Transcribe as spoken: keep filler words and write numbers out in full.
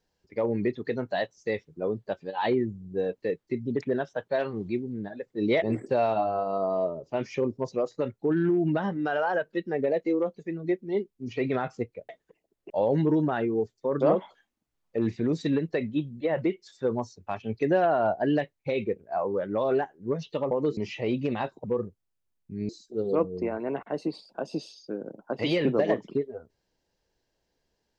تكون بيت وكده انت عايز تسافر. لو انت في- عايز ت- تبني بيت لنفسك فعلا وتجيبه من الف للياء، انت فاهم الشغل في مصر اصلا كله مهما بقى لفيت مجالات ايه ورحت فين وجيت منين مش هيجي معاك سكه. عمره ما هيوفر لك صح. الفلوس اللي انت تجيب بيها بيت في مصر. فعشان كده قال لك هاجر، او اللي هو لا روح اشتغل خالص، مش هيجي معاك بره. بس بالظبط، يعني انا حاسس حاسس هي حاسس كده البلد برضو. كده.